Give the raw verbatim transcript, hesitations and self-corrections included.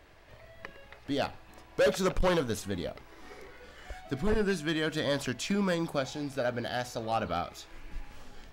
But yeah, back to the point of this video. The point of this video to answer two main questions that I've been asked a lot about.